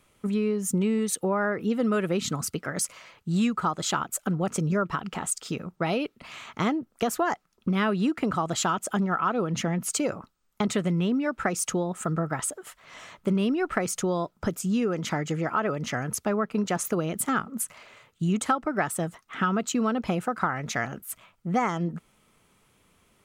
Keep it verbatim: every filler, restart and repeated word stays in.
reviews, news, or even motivational speakers. You call the shots on what's in your podcast queue, right? And guess what? Now you can call the shots on your auto insurance too. Enter the Name Your Price tool from Progressive. The Name Your Price tool puts you in charge of your auto insurance by working just the way it sounds. You tell Progressive how much you want to pay for car insurance. Then